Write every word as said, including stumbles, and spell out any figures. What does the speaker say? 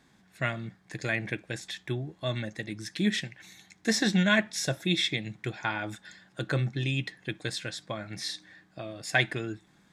from the client request to a method execution. This is not sufficient to have a complete request response uh, cycle